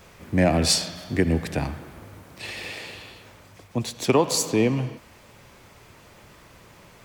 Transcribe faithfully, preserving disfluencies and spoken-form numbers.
mehr als genug da. Und trotzdem